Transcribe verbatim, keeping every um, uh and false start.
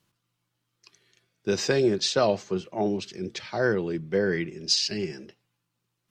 The thing itself was almost entirely buried in sand.